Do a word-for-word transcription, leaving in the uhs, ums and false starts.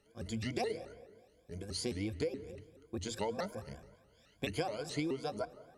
unto Judea, into the city of David, which is called Bethlehem, because he was of the